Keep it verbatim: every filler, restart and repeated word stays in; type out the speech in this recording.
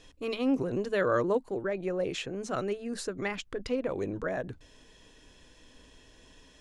In England, there are local regulations on the use of mashed potato in bread.